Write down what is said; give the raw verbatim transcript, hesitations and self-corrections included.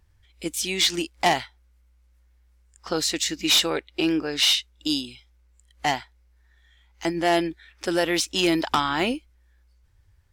it's usually eh, closer to the short English e, eh. And then the letters E and I,